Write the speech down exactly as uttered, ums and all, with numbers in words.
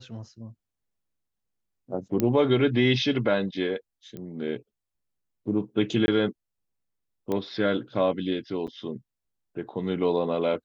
çalışması mı? Ya, gruba göre değişir bence. Şimdi gruptakilerin sosyal kabiliyeti olsun ve konuyla olan alakası